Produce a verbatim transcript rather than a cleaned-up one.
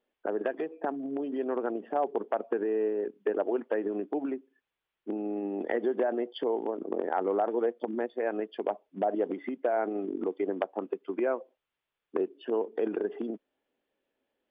La verdad que está muy bien organizado por parte de, de la Vuelta y de Unipublic. Mm, ellos ya han hecho, bueno, a lo largo de estos meses han hecho va- varias visitas, han, lo tienen bastante estudiado. De hecho, el recinto